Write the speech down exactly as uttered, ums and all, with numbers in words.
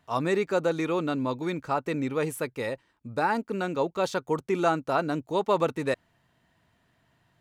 ಅಮೆರಿಕದಲ್ಲಿರೋ ನನ್ ಮಗುವಿನ್ ಖಾತೆನ್ ನಿರ್ವಹಿಸಕ್ಕೆ ಬ್ಯಾಂಕ್ ನಂಗ್ ಅವ್ಕಾಶ ಕೊಡ್ತಿಲ್ಲ ಅಂತ ನಂಗ್ ಕೋಪ ಬರ್ತಿದೆ.